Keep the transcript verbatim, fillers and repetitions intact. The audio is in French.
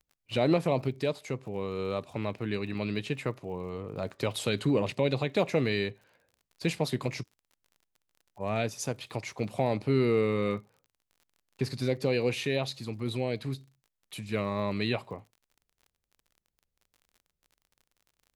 J'aimerais bien faire un peu de théâtre, tu vois, pour euh, apprendre un peu les rudiments du métier, tu vois, pour euh, acteur, tout ça et tout. Alors, j'ai pas envie d'être acteur, tu vois, mais tu sais, je pense que quand tu. Ouais, c'est ça. Puis quand tu comprends un peu euh, qu'est-ce que tes acteurs ils recherchent, ce qu'ils ont besoin et tout, tu deviens meilleur, quoi.